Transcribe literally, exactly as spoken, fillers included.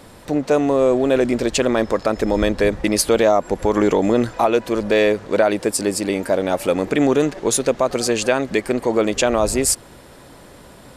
Punctăm unele dintre cele mai importante momente din istoria poporului român, alături de realitățile zilei în care ne aflăm. În primul rând, o sută patruzeci de ani de când Cogălnicianu a zis: